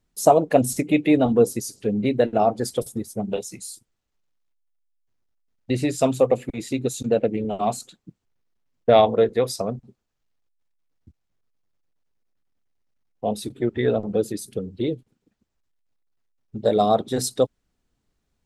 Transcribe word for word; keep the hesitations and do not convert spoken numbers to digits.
seven consecutive numbers is twenty. The largest of these numbers is. This is some sort of easy question that are being asked. The average of seven consecutive numbers is twenty. The largest of